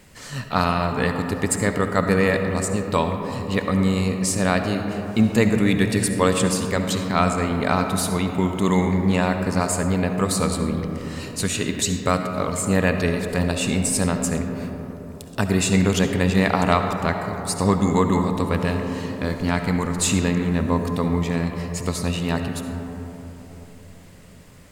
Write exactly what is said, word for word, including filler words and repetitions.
A jako typické pro kabily je vlastně to, že oni se rádi integrují do těch společností, kam přicházejí a tu svoji kulturu nějak zásadně neprosazují, což je i případ vlastně Redy v té naší inscenaci. A když někdo řekne, že je Arab, tak z toho důvodu ho to vede k nějakému rozčílení nebo k tomu, že se to snaží nějakým způsobem